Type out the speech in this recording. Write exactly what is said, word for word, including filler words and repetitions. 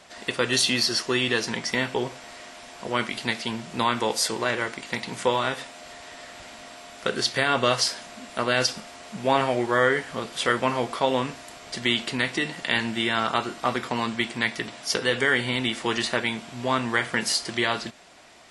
If I just use this lead as an example, I won't be connecting nine volts till later, I'll be connecting five. But this power bus allows one whole row, or sorry, one whole column to be connected and the uh, other, other column to be connected. So they're very handy for just having one reference to be able to